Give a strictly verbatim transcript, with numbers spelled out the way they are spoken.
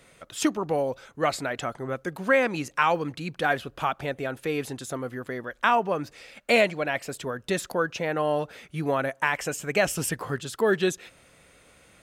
the Super Bowl, Russ and I talking about the Grammys, album deep dives with Pop Pantheon faves into some of your favorite albums, and you want access to our Discord channel, you want access to the guest list at Gorgeous Gorgeous,